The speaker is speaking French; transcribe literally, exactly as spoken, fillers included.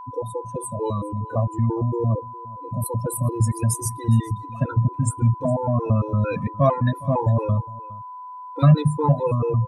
concentrer sur euh, le cardio, euh, concentrer sur des exercices qui, qui prennent un peu plus de temps euh, et pas un effort, euh, pas un effort euh,